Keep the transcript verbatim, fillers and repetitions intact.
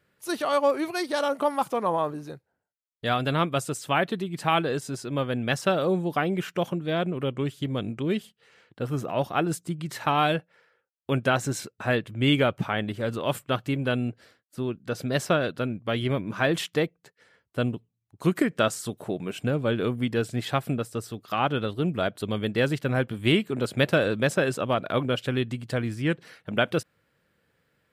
fünfzig Euro übrig? Ja, dann komm, mach doch noch mal ein bisschen. Ja, und dann haben, was das zweite Digitale ist, ist immer, wenn Messer irgendwo reingestochen werden oder durch jemanden durch. Das ist auch alles digital und das ist halt mega peinlich. Also oft, nachdem dann so das Messer dann bei jemandem im Hals steckt, dann rückelt das so komisch, ne, weil irgendwie das nicht schaffen, dass das so gerade da drin bleibt, sondern wenn der sich dann halt bewegt und das Messer, Messer ist aber an irgendeiner Stelle digitalisiert, dann bleibt das